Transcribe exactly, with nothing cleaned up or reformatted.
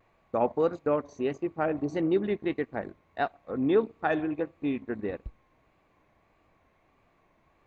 toppers.csv file. This is a newly created file. A new file will get created there.